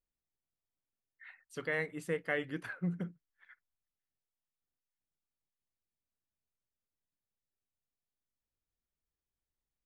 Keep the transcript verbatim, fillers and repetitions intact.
Suka yang isekai gitu.